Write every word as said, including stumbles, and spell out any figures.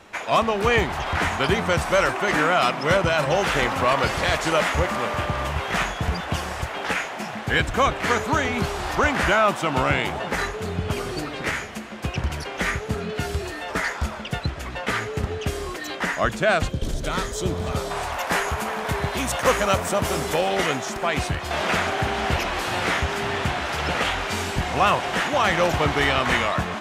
On the wing, the defense better figure out where that hole came from and catch it up quickly. It's Cook for three, brings down some rain. Artest stops and pops. He's cooking up something bold and spicy. Blount wide open beyond the arc.